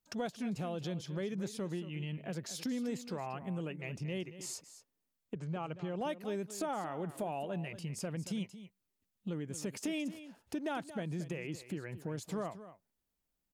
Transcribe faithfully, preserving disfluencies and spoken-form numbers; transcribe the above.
Western intelligence rated the Soviet Union as extremely strong in the late nineteen eighties. It did not appear likely that Tsar would fall in nineteen seventeen. Louis the sixteenth did not spend his days fearing for his throne.